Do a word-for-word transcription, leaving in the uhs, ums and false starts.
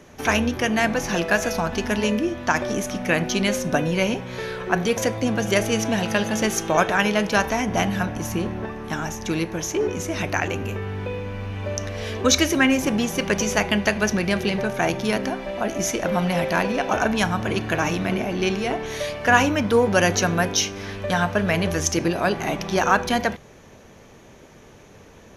Fry नहीं करना है, बस हल्का सा सौते कर लेंगे ताकि इसकी क्रंचीनेस बनी रहे। अब देख सकते हैं बस जैसे इसमें हल्का हल्का सा स्पॉट आने लग जाता है, देन हम इसे यहाँ चूल्हे पर से इसे हटा लेंगे। मुश्किल से मैंने इसे बीस से पच्चीस सेकंड तक बस मीडियम फ्लेम पर फ्राई किया था और इसे अब हमने हटा लिया। और अब यहाँ पर एक कढ़ाई मैंने ले लिया है। कढ़ाई में दो बड़ा चम्मच यहाँ पर मैंने वेजिटेबल ऑयल ऐड किया। आप चाहें तब